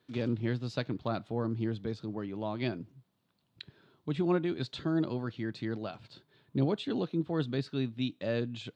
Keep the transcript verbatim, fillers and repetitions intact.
Again, here's the second platform. Here's basically where you log in. What you want to do is turn over here to your left. Now, what you're looking for is basically the edge